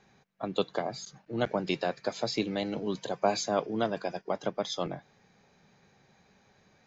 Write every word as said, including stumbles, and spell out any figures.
En tot cas, una quantitat que fàcilment ultrapassa una de cada quatre persones.